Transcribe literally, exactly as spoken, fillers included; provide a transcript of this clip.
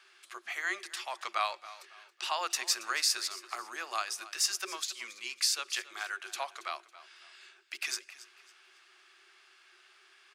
Preparing to talk about politics and racism, I realized that this is the most unique subject matter to talk about, because